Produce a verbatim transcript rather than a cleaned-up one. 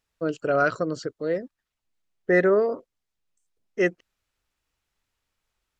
con el trabajo no se puede, pero he